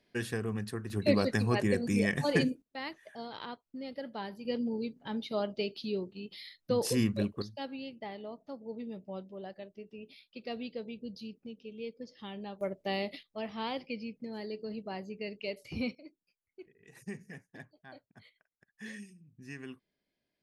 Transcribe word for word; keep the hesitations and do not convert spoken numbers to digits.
शहरों में छोटी छोटी छोटी बातें छोटी होती बातें रहती होती है, और हैं। इनफैक्ट आपने अगर बाजीगर मूवी आई एम श्योर देखी होगी, तो जी उसमें बिल्कुल। उसका भी एक डायलॉग था, वो भी मैं बहुत बोला करती थी कि कभी कभी कुछ जीतने के लिए कुछ हारना पड़ता है, और हार के जीतने वाले को ही बाजीगर कहते हैं। जी बिल्कुल।